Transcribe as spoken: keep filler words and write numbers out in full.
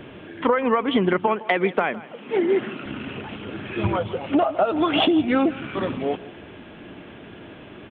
throwing rubbish into the phone every time. Not uh, looking at you.